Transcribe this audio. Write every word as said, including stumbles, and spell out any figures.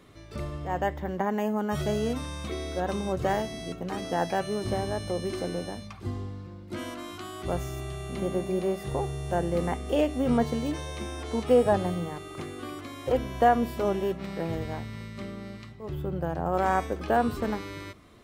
ज़्यादा ठंडा नहीं होना चाहिए, गर्म हो जाए जितना, ज़्यादा भी हो जाएगा तो भी चलेगा। बस धीरे धीरे इसको तल लेना। एक भी मछली टूटेगा नहीं आपका, एकदम सॉलिड रहेगा, खूब सुंदर। और आप एकदम से ना